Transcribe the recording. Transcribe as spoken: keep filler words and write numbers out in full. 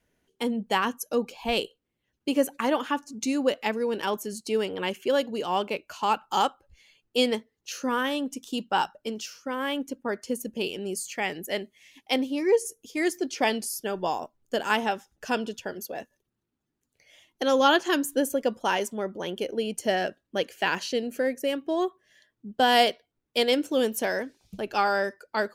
And that's okay, because I don't have to do what everyone else is doing. And I feel like we all get caught up in trying to keep up and trying to participate in these trends. And and here's here's the trend snowball that I have come to terms with. And a lot of times this like applies more blanketly to like fashion, for example, but an influencer, like our our